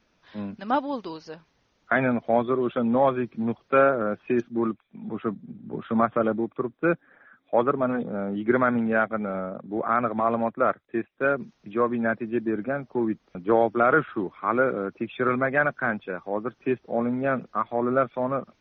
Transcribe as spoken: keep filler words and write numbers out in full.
Nima bo'ldi o'zi? Aynan hozir o'sha nozik nuqta ses bo'lib o'sha o'sha masala bo'lib turibdi. Hozir mana yigirma mingga yaqin bu aniq ma'lumotlar. Testda ijobiy natija bergan Covid javoblari shu. Hali tekshirilmagani qancha? Hozir test olingan aholilar soni